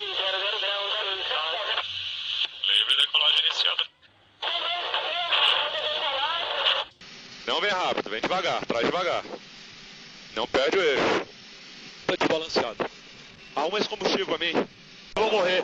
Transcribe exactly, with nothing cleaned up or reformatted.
Livre decolagem iniciada. Não vem rápido, vem devagar, traz devagar. Não perde o eixo. Tá desbalanceado. Arruma esse combustível pra mim. Eu vou morrer.